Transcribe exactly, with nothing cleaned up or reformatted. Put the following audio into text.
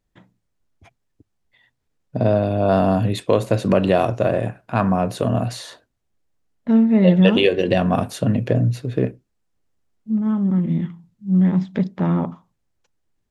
Eh, risposta sbagliata è Amazonas. È il Davvero? Rio delle Amazzoni, penso, sì. Mamma mia, non me l'aspettavo.